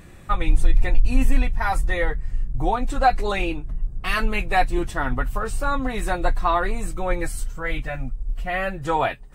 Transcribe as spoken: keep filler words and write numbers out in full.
coming, so it can easily pass there, go into that lane and make that U-turn. But for some reason the car is going straight and can't do it.